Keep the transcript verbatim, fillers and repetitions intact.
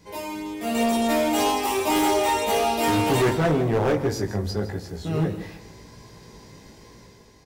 Vous ne pouvez pas ignorer que c'est comme ça que c'est sauvé. Mmh.